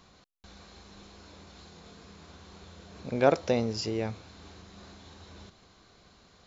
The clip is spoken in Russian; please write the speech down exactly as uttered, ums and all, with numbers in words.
гортензия